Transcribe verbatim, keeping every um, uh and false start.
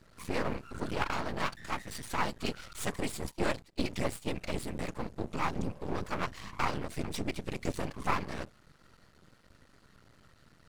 film Lijana na Kaffe Society sa Kristen Stewart i Jessejem Eisenbergom u glavnim ulogama, ali film će biti prikazan van